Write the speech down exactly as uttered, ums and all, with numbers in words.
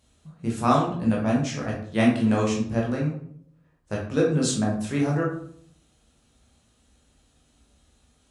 He found in a venture at Yankee Notion peddling that glibness meant three hundred